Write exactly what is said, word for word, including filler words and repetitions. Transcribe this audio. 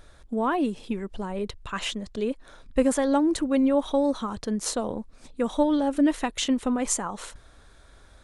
"Why," he replied, passionately, "because I long to win your whole heart and soul, your whole love and affection for myself."